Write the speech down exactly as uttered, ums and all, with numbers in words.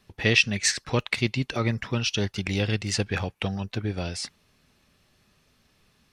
Die europäischen Exportkreditagenturen stellt die Leere dieser Behauptung unter Beweis.